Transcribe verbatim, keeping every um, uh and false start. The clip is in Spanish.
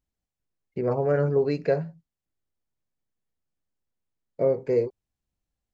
Si más o menos lo ubicas. Ok,